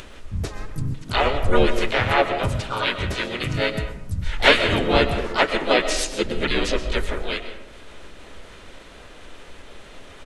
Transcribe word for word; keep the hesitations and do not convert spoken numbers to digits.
I don't really think I have enough time to do anything. And you know what? I could like split the videos up differently.